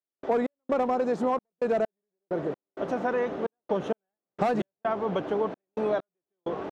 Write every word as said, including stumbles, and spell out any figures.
और ये नंबर हमारे देश में और बढ़ते जा रहा है करके। अच्छा सर, एक क्वेश्चन, हाँ जी, आप बच्चों को ट्रेनिंग वगैरह देते हो